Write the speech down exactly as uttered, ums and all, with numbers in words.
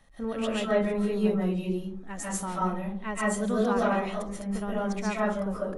And what shall I do for you, my beauty? Asked the father, as his little daughter helped him put on his traveling cloak